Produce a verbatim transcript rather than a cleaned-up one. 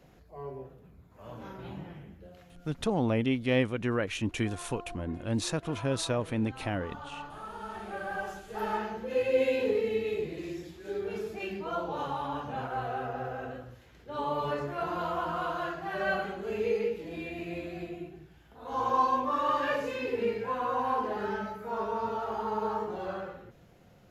The tall lady gave a direction to the footman and settled herself in the carriage.